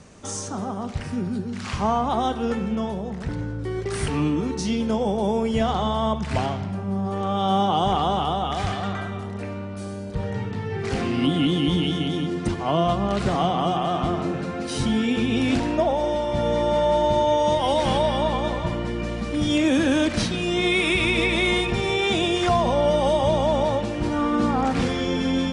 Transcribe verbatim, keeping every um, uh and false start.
咲く春の富士の山、いただきの雪